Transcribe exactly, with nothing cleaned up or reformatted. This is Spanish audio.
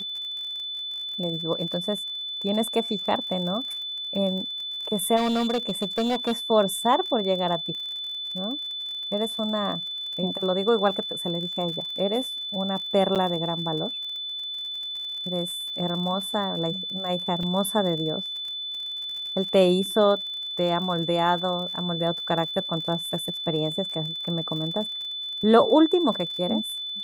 Le digo, entonces tienes que fijarte, ¿no? En que sea un hombre que se tenga que esforzar por llegar a ti, ¿no? Eres una, y te lo digo igual que te, se le dije a ella, eres una perla de gran valor, eres hermosa, la, una hija hermosa de Dios. Él te hizo, te ha moldeado, ha moldeado tu carácter con todas estas experiencias que, que me comentas. Lo último que quieres